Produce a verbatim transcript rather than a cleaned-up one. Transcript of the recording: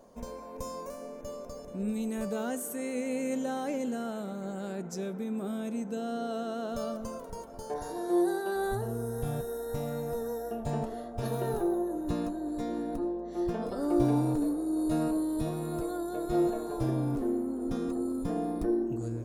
ನಿನದಾಸೆ ಲಾಯಲ ಜಬಿ ಮಾರಿದ